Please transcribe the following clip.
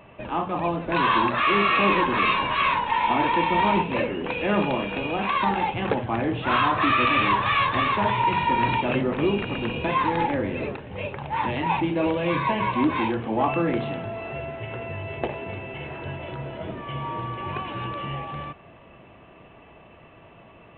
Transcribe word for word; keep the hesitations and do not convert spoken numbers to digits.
alcoholic beverages is prohibited. Artificial noise makers, air horns, and electronic amplifiers shall not be permitted, and such instruments shall be removed from the spectator area. The N C double A thanks you for your cooperation.